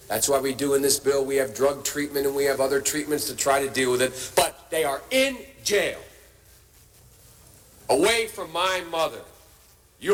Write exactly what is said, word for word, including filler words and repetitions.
That's why we do in this bill, we have drug treatment and we have other treatments to try to deal with it. But they are in jail, away from my mother.